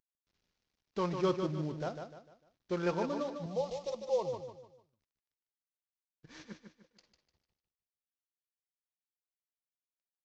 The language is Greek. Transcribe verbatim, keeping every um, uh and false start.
τον γιο του Μούτα, τον λεγόμενο Monster Ball.